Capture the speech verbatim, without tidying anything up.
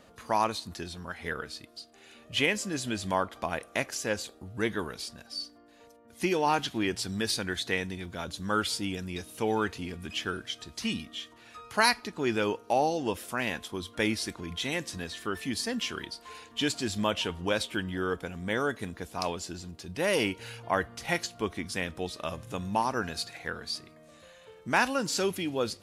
Protestantism or heresies. Jansenism is marked by excess rigorousness. Theologically, it's a misunderstanding of God's mercy and the authority of the church to teach. Practically, though, all of France was basically Jansenist for a few centuries, just as much of Western Europe and American Catholicism today are textbook examples of the modernist heresy. Madeleine Sophie was